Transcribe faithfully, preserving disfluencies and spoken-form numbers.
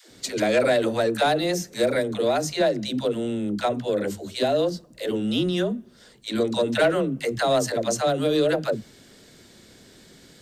La guerra de los Balcanes, guerra en Croacia, el tipo en un campo de refugiados, era un niño, y lo encontraron, estaba, se la pasaba nueve horas para...